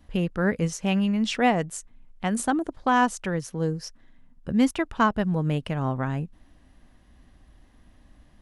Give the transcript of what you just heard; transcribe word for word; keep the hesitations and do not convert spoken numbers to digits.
paper is hanging in shreds, and some of the plaster is loose, but Mister Popham will make it all right.